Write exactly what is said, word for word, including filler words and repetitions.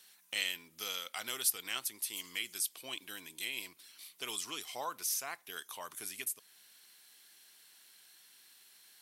And the I noticed the announcing team made this point during the game that it was really hard to sack Derek Carr because he gets the